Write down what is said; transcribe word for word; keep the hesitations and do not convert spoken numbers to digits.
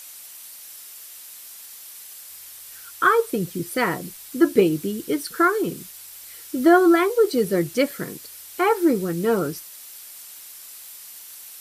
I think you said, the baby is crying. Though languages are different, everyone knows